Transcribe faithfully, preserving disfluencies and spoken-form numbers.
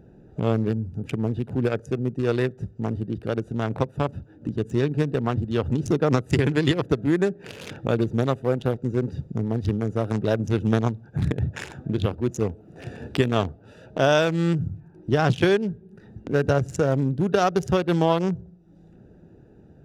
Ich habe schon manche coole Aktionen mit dir erlebt, manche, die ich gerade jetzt in meinem Kopf habe, die ich erzählen könnte, manche, die ich auch nicht so gerne erzählen will hier auf der Bühne, weil das Männerfreundschaften sind und manche Sachen bleiben zwischen Männern und das ist auch gut so. Genau. Ähm, ja, schön, dass ähm, du da bist heute Morgen.